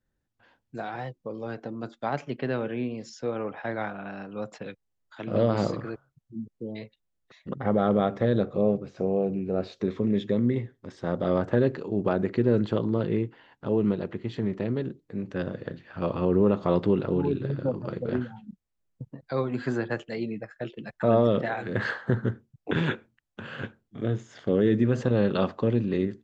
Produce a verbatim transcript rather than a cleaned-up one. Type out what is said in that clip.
لا عادي والله. طب ما تبعت لي كده، وريني الصور والحاجة على الواتساب، خليني ابص اه، كده. هبقى ابعتها لك. اه بس هو ال- عشان التليفون مش جنبي، بس هبقى ابعتها لك. وبعد كده ان شاء الله ايه، اول ما الابليكيشن يتعمل انت يعني هوريه لك على طول، اول اول يوزر ما يبقى هتلاقيني اخر. اول يوزر هتلاقيني دخلت الاكونت اه. بتاعك. بس فهي دي مثلا الافكار اللي ايه